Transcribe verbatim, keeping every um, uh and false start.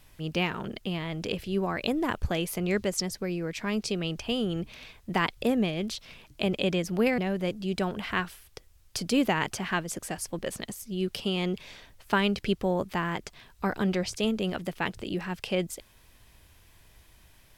me down. And if you are in that place in your business where you are trying to maintain that image and it is where, know that you don't have to do that to have a successful business. You can find people that are understanding of the fact that you have kids